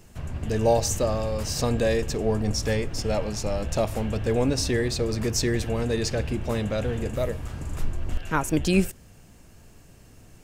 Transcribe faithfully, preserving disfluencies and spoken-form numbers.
They lost uh, Sunday to Oregon State, so that was a tough one. But they won this series, so it was a good series win. They just got to keep playing better and get better. Awesome. Do you